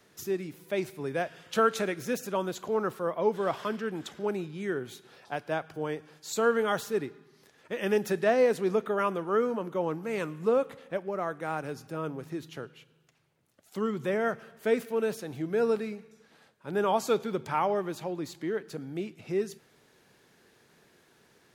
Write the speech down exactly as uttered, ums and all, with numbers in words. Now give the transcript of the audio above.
city faithfully. That church had existed on this corner for over one hundred twenty years at that point, serving our city. And then today, as we look around the room, I'm going, man, look at what our God has done with his church. Through their faithfulness and humility, and then also through the power of his Holy Spirit to meet his